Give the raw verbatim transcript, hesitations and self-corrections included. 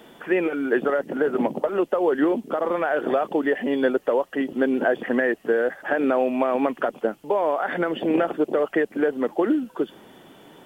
خذينا الإجراءات اللازمة قبل وتوا اليوم قررنا إغلاقه لحين للتوقي من أجل حماية أهلنا ومنطقتنا. بون احنا مش ناخذ التوقيات اللازمة الكل